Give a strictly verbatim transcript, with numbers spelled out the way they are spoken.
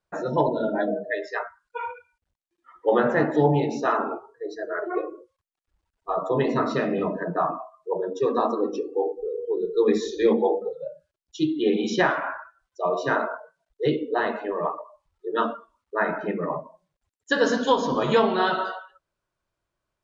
之后呢，来我们看一下，我们在桌面上看一下哪里有啊？桌面上现在没有看到，我们就到这个九宫格或者各位十六宫格的去点一下，找一下，哎 ，Line Camera 有没有 ？Line Camera 这个是做什么用呢？